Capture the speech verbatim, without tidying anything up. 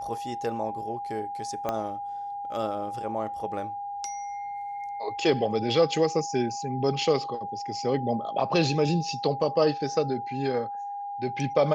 profit est tellement gros que, que c'est pas un, un- vraiment un problème. Ok, bon, bah déjà, tu vois, ça, c'est c'est une bonne chose, quoi. Parce que c'est vrai que, bon, bah, après, j'imagine si ton papa, il fait ça depuis, euh, depuis pas mal.